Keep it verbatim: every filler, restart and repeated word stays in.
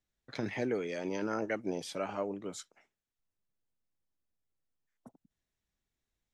كان حلو يعني، انا عجبني صراحة اول جزء.